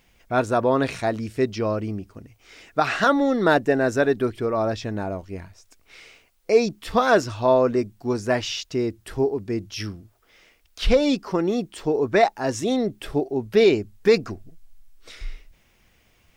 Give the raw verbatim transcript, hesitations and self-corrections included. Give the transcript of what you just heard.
بر زبان خلیفه جاری میکنه و همون مد نظر دکتر آرش نراقی هست. ای تو از حال گذشته توبه جو، کی کنی توبه از این توبه بگو.